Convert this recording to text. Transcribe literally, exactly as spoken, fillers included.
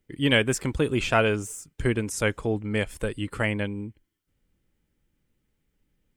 you know, this completely shatters Putin's so-called myth that Ukraine and